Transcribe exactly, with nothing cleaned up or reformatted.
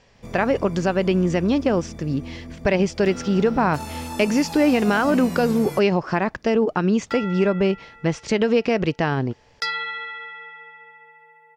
Travy od zavedení zemědělství v prehistorických dobách existuje jen málo důkazů o jeho charakteru a místech výroby ve středověké Británii.